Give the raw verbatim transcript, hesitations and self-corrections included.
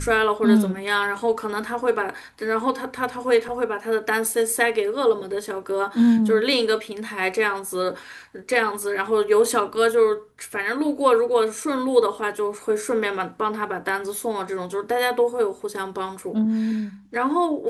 摔了或者怎么嗯样，然后可能他会把，然后他他他会他会把他的单塞塞给饿了么的小哥，就是嗯另一个平台这样子，这样子，然后有小哥就是反正路过，如果顺路的话，就会顺便把帮他把单子送了，这种就是大家都会有互相帮助。嗯然后我